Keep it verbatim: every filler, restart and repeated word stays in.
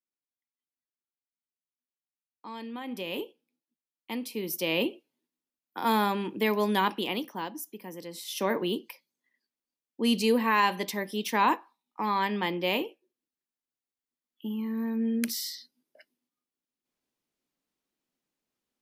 On Monday and Tuesday, um, there will not be any clubs because it is a short week. We do have the turkey trot on Monday. And